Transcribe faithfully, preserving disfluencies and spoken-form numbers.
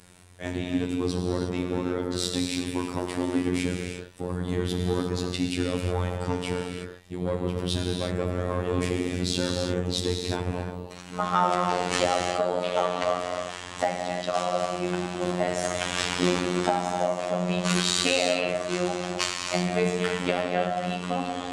Randy Edith was awarded the Order of Distinction for Cultural Leadership for her years of work as a teacher of Hawaiian culture. The award was presented by Governor Ariyoshi in a ceremony at the state capitol. Mahalo, Yauko, Yauko. Thank you to all of you who has made it possible for me to share with you and with your young people.